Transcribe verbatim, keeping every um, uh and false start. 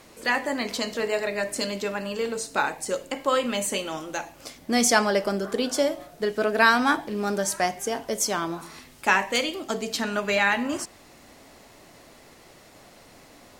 Registrata nel centro di aggregazione giovanile Lo Spazio e poi messa in onda. Noi siamo le conduttrici del programma Il Mondo a Spezia e siamo Catherine, ho diciannove anni.